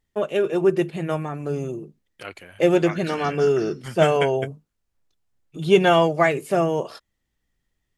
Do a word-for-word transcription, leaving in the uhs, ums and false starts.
Well, It it would depend on my mood. Okay, It would I depend on my understand. mood. So, you know, right. So